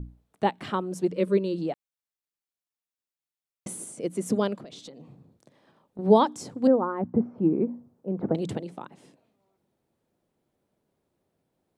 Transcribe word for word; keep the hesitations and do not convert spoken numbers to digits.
that comes with every new year. It's this one question. What will I pursue in twenty twenty-five?